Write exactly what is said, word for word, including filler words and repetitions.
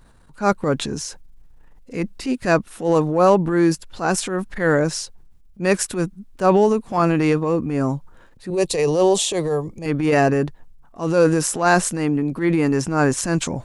cockroaches. A teacup full of well-bruised plaster of Paris, mixed with double the quantity of oatmeal, to which a little sugar may be added, although this last named ingredient is not essential.